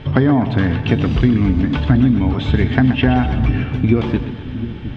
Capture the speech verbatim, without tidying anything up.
Hayata, Caterpillar, Twanimo, Sri Hamcha, Yotit.